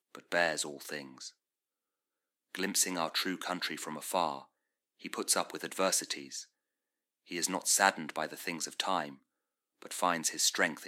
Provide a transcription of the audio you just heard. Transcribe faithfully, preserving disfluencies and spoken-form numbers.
but bears all things. Glimpsing our true country from afar, he puts up with adversities. He is not saddened by the things of time, but finds his strength